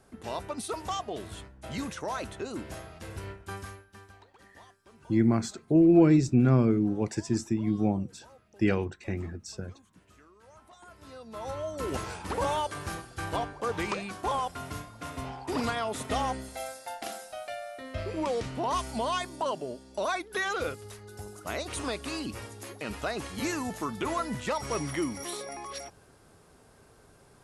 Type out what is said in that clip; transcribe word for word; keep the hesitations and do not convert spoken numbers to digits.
Popping some bubbles. You try too. You must always know what it is that you want, the old king had said. Pop, poppity pop. Now stop. We'll pop my bubble. I did it. Thanks, Mickey. And thank you for doing Jumpin' Goose.